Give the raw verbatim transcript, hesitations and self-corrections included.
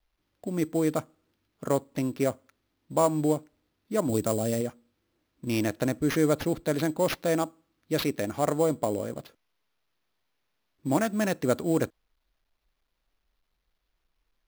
kumipuita, rottinkia, bambua ja muita lajeja, niin että ne pysyivät suhteellisen kosteina ja siten harvoin paloivat. Monet menettivät uudet